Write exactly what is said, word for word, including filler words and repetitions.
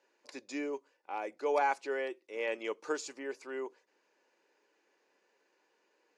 to do, uh, go after it, and you know persevere through.